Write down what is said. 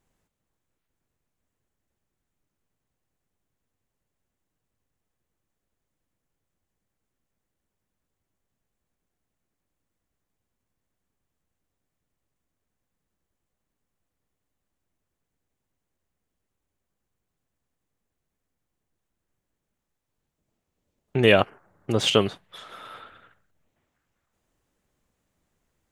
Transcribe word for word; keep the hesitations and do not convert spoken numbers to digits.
Ja, das stimmt.